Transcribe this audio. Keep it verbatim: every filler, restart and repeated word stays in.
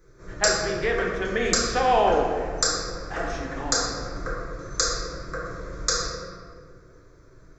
has been given to me, so as you go.